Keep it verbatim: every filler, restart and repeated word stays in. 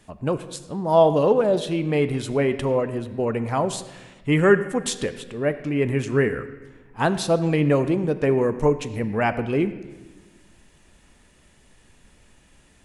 not notice them, although as he made his way toward his boarding house, he heard footsteps directly in his rear, and suddenly noting that they were approaching him rapidly,